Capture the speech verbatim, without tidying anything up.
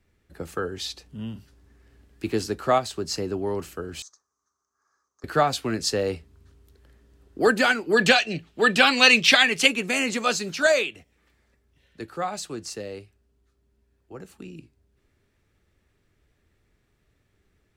first. Mm. Because the cross would say the world first. The cross wouldn't say, we're done, we're done, we're done letting China take advantage of us in trade. The cross would say, what if we